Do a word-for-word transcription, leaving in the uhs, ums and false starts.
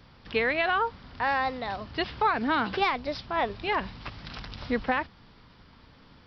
Scary at all? Uh, no. Just fun, huh? Yeah, just fun. Yeah. You're practicing?